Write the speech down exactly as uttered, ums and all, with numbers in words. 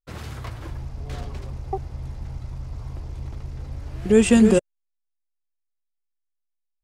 Le jeune